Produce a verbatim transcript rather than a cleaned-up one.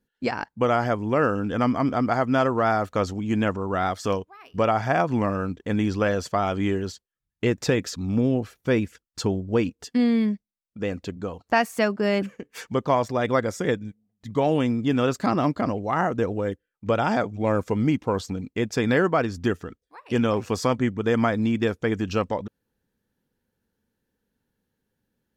Yeah. But I have learned, and I'm, I'm I have not arrived because you never arrive. So, right. But I have learned in these last five years, it takes more faith to wait mm. than to go. That's so good. Because, like like I said, going, you know, it's kind of I'm kind of wired that way. But I have learned, for me personally, it's and everybody's different. Right. You know, for some people, they might need their faith to jump off.